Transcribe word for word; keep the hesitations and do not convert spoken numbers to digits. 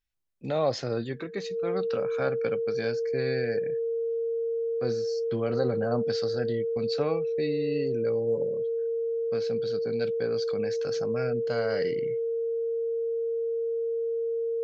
No, o sea, yo creo que sí puedo trabajar, pero pues ya es que, pues, Duar de la nada empezó a salir con Sophie, y luego, pues, empezó a tener pedos con esta Samantha, y